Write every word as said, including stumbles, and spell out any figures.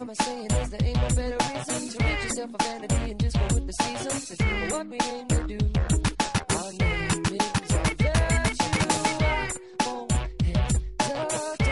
I'm saying is there ain't no better reason to rid yourself of vanity and just go with the seasons. If you know what we aim to do, our name is